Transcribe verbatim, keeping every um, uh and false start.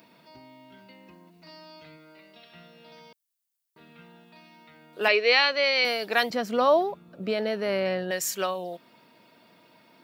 La idea de Granja Slow viene del slow.